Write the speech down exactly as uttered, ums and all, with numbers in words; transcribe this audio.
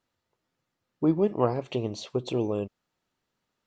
We went rafting in Switzerland.